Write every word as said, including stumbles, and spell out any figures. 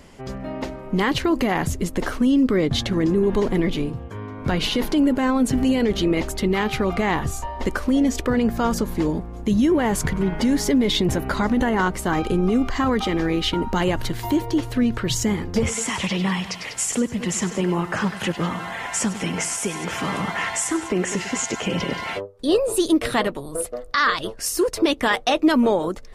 Natural gas is the clean bridge to renewable energy. By shifting the balance of the energy mix to natural gas, the cleanest burning fossil fuel, the U S could reduce emissions of carbon dioxide in new power generation by up to fifty-three percent. This Saturday night, slip into something more comfortable, something sinful, something sophisticated. In The Incredibles, I, suitmaker Edna Mode,